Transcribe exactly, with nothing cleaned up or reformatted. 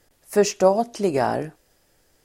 förstatligar